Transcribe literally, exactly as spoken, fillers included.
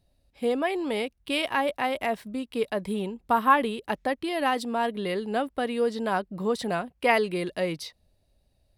हेमनिमे KIIFB के अधीन पहाड़ी आ तटीय राजमार्ग लेल नव परियोजनाक घोषणा कयल गेल अछि।